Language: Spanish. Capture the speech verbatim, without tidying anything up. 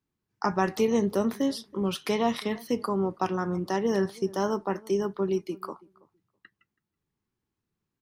A partir de entonces, Mosquera ejerce como parlamentario del citado partido político.